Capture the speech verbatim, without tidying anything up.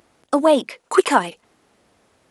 Awake, Quickeye!